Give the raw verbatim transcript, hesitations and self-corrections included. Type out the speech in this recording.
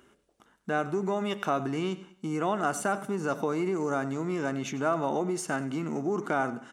در دو گام قبلی ایران از سقف ذخایر اورانیوم غنی شده و آب سنگین عبور کرد